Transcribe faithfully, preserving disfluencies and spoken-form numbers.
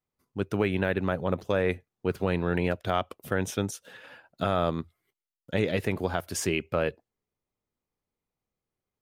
with the way United might want to play with Wayne Rooney up top, for instance. Um, I, I think we'll have to see, but